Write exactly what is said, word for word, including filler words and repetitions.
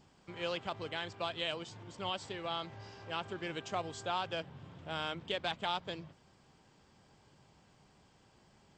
Early couple of games, but yeah, it was, it was nice to, um, you know, after a bit of a trouble start, to um, get back up and